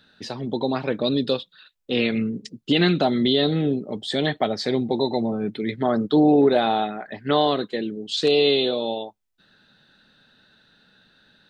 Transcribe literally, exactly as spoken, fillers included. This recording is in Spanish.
quizás un poco más recónditos, eh, tienen también opciones para hacer un poco como de turismo aventura, snorkel, buceo.